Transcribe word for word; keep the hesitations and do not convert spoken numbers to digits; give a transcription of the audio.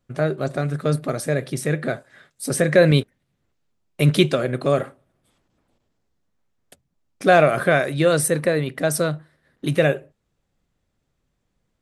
Bastante- bastantes cosas para hacer aquí cerca. O sea, cerca de mí, en Quito, en Ecuador. Claro, ajá. Yo cerca de mi casa, literal.